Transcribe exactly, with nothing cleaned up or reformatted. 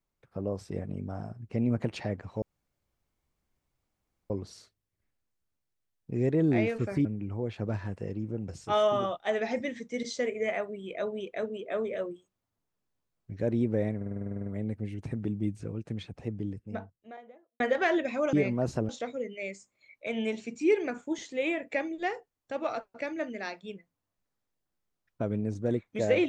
خلاص يعني ما كأني ما اكلتش حاجة خالص، غير ايوه الفطير فاهم. اللي هو شبهها تقريبا، بس فطير اه انا بحب الفطير الشرقي ده قوي قوي قوي قوي قوي. غريبة يعني، بما انك مش بتحب البيتزا قلت مش هتحبي ما, الاتنين. ما ده ما ده بقى اللي بحاول فطير افهمك مثلا. اشرحه للناس، ان الفطير ما فيهوش لاير كامله، طبقه كامله من العجينه، فبالنسبة لك مش زي